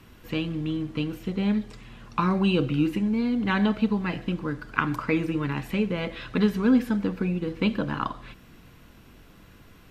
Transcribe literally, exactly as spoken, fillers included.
saying mean things to them, are we abusing them? Now I know people might think we're I'm crazy when I say that, but it's really something for you to think about.